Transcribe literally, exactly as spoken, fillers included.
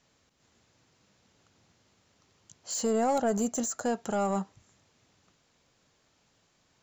сериал родительское право